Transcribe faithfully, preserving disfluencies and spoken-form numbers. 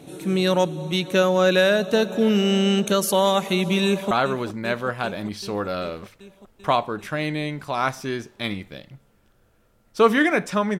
Driver was never had any sort of proper training, classes, anything. So if you're going to tell me